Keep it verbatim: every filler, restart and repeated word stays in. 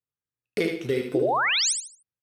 eetlepel